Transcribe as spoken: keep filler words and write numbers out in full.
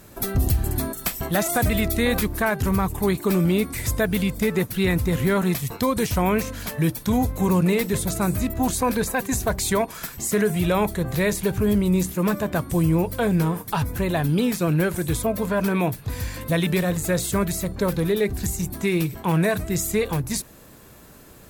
La stabilité du cadre macroéconomique, stabilité des prix intérieurs et du taux de change, le tout couronné de soixante-dix pour cent de satisfaction, c'est le bilan que dresse le Premier ministre Matata Ponyo un an après la mise en œuvre de son gouvernement. La libéralisation du secteur de l'électricité en R D C en discussion